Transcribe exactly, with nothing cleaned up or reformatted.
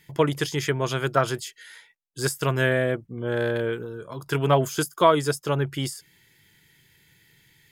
politycznie się może wydarzyć ze strony e, Trybunału wszystko i ze strony PiS